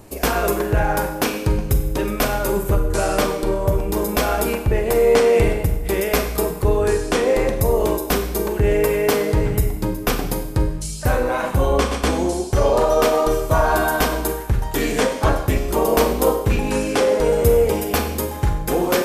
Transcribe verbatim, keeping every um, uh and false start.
Ikaw lagi na maufaka mo mo maipe he kokoi pe o kukure Talaho ko pa kihe api ko mo kie Oe